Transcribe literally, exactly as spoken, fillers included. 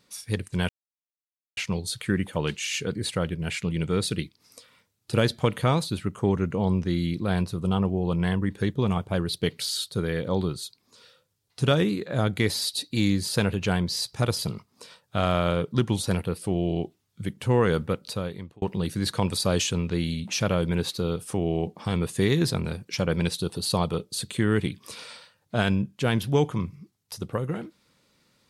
head of the National Security College at the Australian National University. Today's podcast is recorded on the lands of the Ngunnawal and Ngambri people, and I pay respects to their elders. Today, our guest is Senator James Paterson, uh, Liberal Senator for Victoria, but uh, importantly for this conversation, the Shadow Minister for Home Affairs and the Shadow Minister for Cyber Security. And James, welcome to the program.